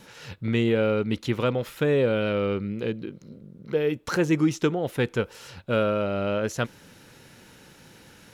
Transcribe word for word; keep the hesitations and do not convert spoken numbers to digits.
mais, euh, mais qui est vraiment fait euh, euh, très égoïstement en fait. Euh, c'est un